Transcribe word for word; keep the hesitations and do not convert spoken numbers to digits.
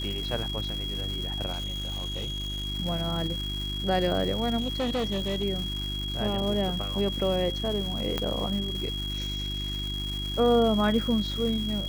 utilizar las cosas que yo les di, las herramientas, ¿ok? Bueno, dale. Dale, dale. Bueno, muchas gracias, querido. Dale, ahora voy a aprovechar y me voy a ir a dormir porque... Oh, me manejo un sueño.